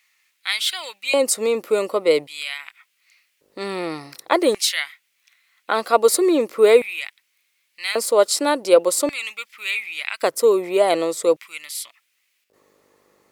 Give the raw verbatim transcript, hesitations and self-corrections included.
Anhwɛ obi antumi mpue nkɔ baabia. Hmm, adenkyira. Anka bosome mpue awia. Nanso ɔkyena de bosome no bepue awia akata owia ɛno nso apue no so.